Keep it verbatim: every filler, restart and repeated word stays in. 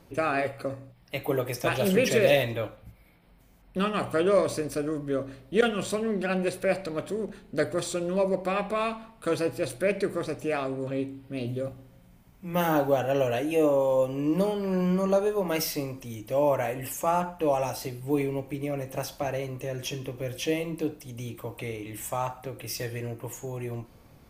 Ecco. È quello che sta Ma già invece... succedendo. No, no, quello senza dubbio. Io non sono un grande esperto, ma tu da questo nuovo Papa cosa ti aspetti o cosa ti auguri meglio? Ma guarda, allora io non, non l'avevo mai sentito. Ora il fatto, allora, se vuoi un'opinione trasparente al cento per cento, ti dico che il fatto che sia venuto fuori un